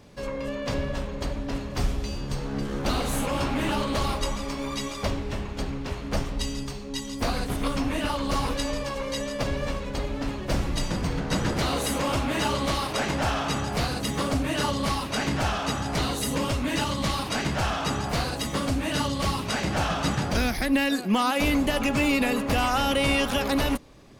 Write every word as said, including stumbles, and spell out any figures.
احنا ما يندق بينا التاريخ، احنا